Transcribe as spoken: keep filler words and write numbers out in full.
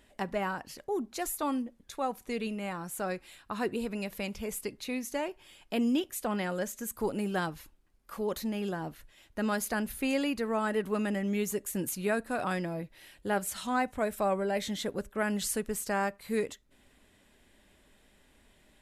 about, oh, just on twelve thirty now. So I hope you're having a fantastic Tuesday. And next on our list is Courtney Love. Courtney Love, the most unfairly derided woman in music since Yoko Ono, Love's high-profile relationship with grunge superstar Kurt